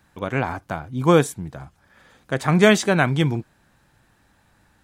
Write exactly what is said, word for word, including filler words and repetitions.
결과를 낳았다. 이거였습니다. 그러니까 장재현 씨가 남긴 문